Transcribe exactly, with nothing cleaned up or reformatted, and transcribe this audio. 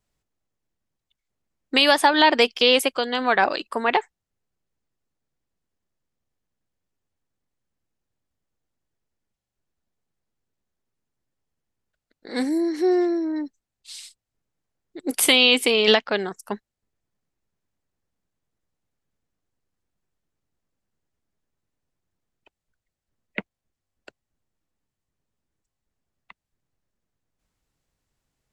Me ibas a hablar de qué se conmemora hoy. ¿Cómo era? Ujú. Sí, sí, la conozco.